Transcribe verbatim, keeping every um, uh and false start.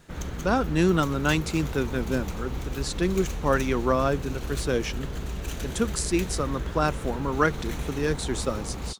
About noon on the nineteenth of November, the distinguished party arrived in a procession and took seats on the platform erected for the exercises.